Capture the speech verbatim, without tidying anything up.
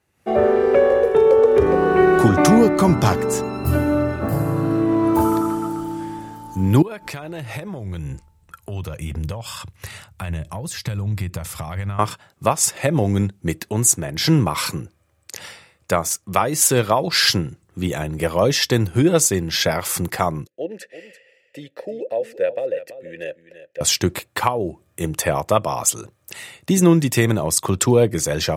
Kultur kompakt. Nur keine Hemmungen. Oder eben doch. Eine Ausstellung geht der Frage nach, was Hemmungen mit uns Menschen machen. Das weiße Rauschen, wie ein Geräusch den Hörsinn schärfen kann. Und die Kuh auf der Ballettbühne. Das Stück Kau im Theater Basel. Dies nun die Themen aus Kultur, Gesellschaft